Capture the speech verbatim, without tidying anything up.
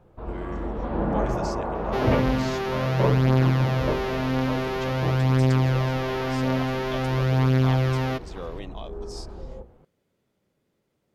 What is the second one? Zero in. I was